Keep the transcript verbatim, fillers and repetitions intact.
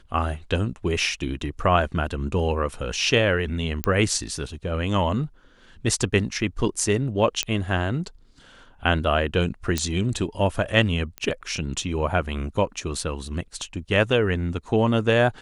I don't wish to deprive Madame Dor of her share in the embraces that are going on," Mister Bintrey puts in, watch in hand, "and I don't presume to offer any objection to your having got yourselves mixed together in the corner there